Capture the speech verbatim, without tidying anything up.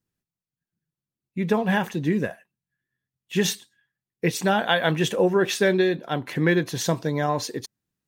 You don't have to do that. Just, it's not, I, I'm just overextended. I'm committed to something else. It's